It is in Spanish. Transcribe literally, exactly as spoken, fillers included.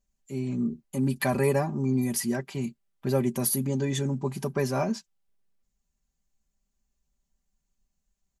en, en mi carrera, en mi universidad, que pues ahorita estoy viendo y son un poquito pesadas.